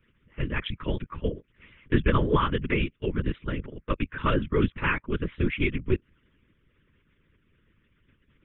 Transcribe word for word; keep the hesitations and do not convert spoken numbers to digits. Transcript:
has actually called a cult. There's been a lot of debate over this label, but because Rose Pak was associated with